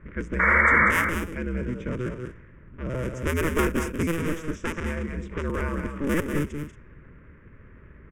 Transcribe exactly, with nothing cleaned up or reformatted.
because they have to independent of each other. Uh, it's limited by the speed at which the second hand has been around.